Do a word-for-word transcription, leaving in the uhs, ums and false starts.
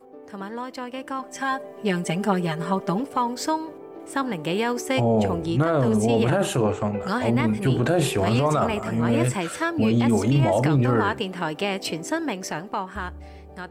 同埋內在嘅覺察，讓整個人學懂放鬆，心靈嘅休息，從而得到自由。我係 Natalie， 我邀請你同我一齊參與 S B S 廣東話電台嘅全新冥想播客。